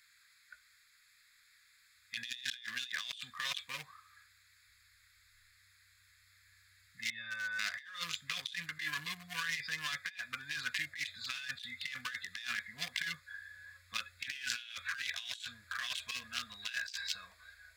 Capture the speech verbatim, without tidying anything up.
and it is a really awesome crossbow. The uh, arrows don't seem to be removable or anything like that, but it is a two-piece design, so you can break it down if you want to. But it is a pretty awesome crossbow nonetheless. So